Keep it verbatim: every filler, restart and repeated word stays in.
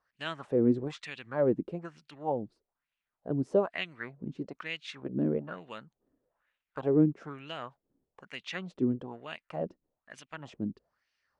Now the fairies wished her to marry the king of the dwarves, and was so angry when she declared she would marry no one but her own true love that they changed her into a white cat as a punishment.